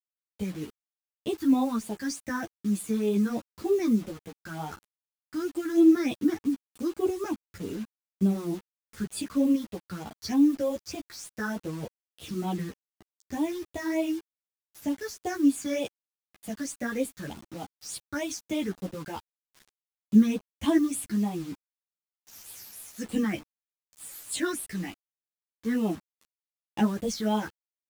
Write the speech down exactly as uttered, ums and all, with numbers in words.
てる。いつも探した店のコメントとか、Google マイ、ま、Google マップの口コミとか、ちゃんとチェックしたと決まる。だいたい探した店、探したレストランは失敗していることがめったに少ない。少ない。超少ない。でも、あ私は